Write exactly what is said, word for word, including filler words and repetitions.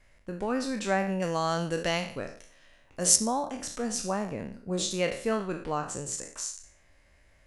The boys were dragging along the banquet a small express wagon which they had filled with blocks and sticks.